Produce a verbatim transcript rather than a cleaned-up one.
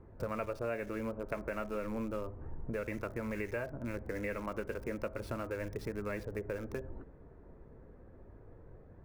La semana pasada que tuvimos el Campeonato del Mundo de Orientación Militar, en el que vinieron más de trescientas personas de veintisiete países diferentes.